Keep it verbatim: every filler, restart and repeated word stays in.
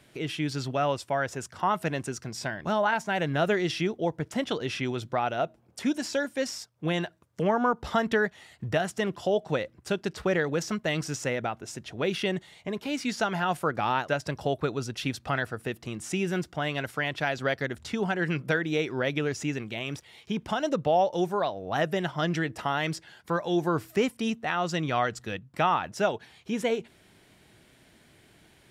issues as well as far as his confidence is concerned. Well, last night, another issue or potential issue was brought up to the surface when former punter Dustin Colquitt took to Twitter with some things to say about the situation. And in case you somehow forgot, Dustin Colquitt was the Chiefs punter for fifteen seasons, playing on a franchise record of two hundred thirty-eight regular season games. He punted the ball over eleven hundred times for over fifty thousand yards. Good God. So he's a